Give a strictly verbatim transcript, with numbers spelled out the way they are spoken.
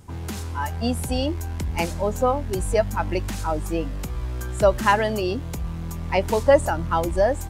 uh, E C, and also resale public housing. So currently, I focus on houses